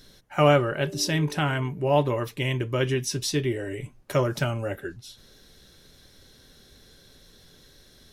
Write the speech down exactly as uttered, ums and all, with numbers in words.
However, at the same time, Waldorf gained a budget subsidiary, Colortone Records.